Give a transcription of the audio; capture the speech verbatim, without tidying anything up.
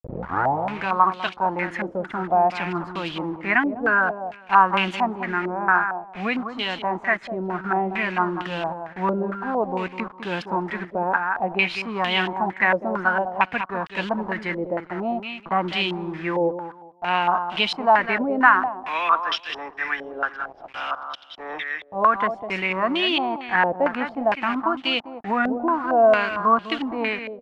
galang takwa lensan so chungba chamun so yin terang a lensan di nang a winche dan sa chi mo man re lang ge won go lo tik ge som ri ba a ge shi ya yang thong ka zong la ka par ge kalam do je le da tang dan ji yo a ge shi la de mu na o ta shi de mu la o ta shi le ni a ta ge shi la tang ko de won go lo tik de